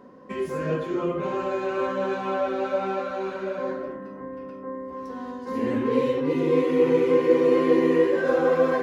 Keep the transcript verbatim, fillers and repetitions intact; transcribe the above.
He's at your back. Carry me.